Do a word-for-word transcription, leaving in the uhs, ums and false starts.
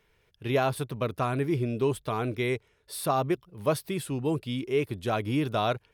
ریاست برطانوی ہندوستان کے سابق وسطی صوبوں کی ایک جاگیر دار